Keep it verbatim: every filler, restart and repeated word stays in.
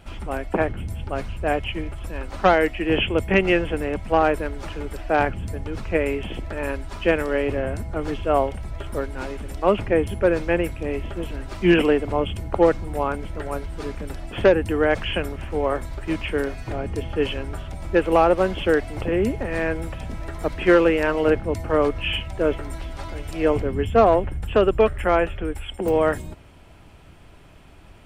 like texts, like statutes and prior judicial opinions, and they apply them to the facts of a new case and generate a, a result. Or not even in most cases, but in many cases, and usually the most important ones, the ones that are going to set a direction for future uh, decisions. There's a lot of uncertainty, and a purely analytical approach doesn't uh, yield a result. So the book tries to explore